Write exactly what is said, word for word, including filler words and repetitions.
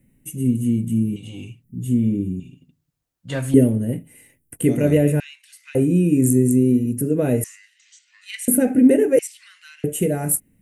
de, de, de, de, de avião, né? Porque para Aham. viajar entre os países e, e tudo mais. Essa foi a primeira vez que eu tirasse